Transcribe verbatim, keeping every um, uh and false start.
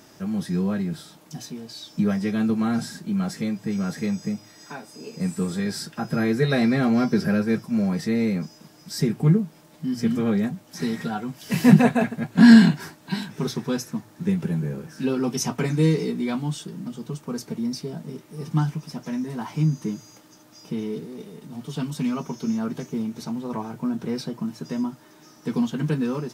Hemos sido varios. Así es. Y van llegando más y más gente y más gente. Así es. Entonces, a través de la M vamos a empezar a hacer como ese círculo, uh-huh. ¿cierto, Fabián? Sí, claro. Por supuesto. De emprendedores. Lo, lo que se aprende, eh, digamos, nosotros por experiencia, eh, es más lo que se aprende de la gente. Que nosotros hemos tenido la oportunidad ahorita que empezamos a trabajar con la empresa y con este tema de conocer emprendedores.